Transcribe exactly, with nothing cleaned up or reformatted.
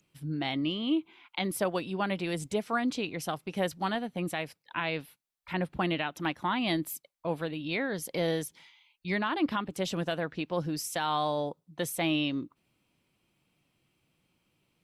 many. And so what you want to do is differentiate yourself, because one of the things I've I've kind of pointed out to my clients over the years is you're not in competition with other people who sell the same